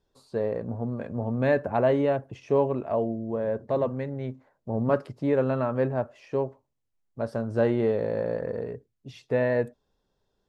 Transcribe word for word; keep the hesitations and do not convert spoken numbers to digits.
مهم مهمات عليا في الشغل، او طلب مني مهمات كتيرة اللي انا اعملها في الشغل، مثلا زي شتات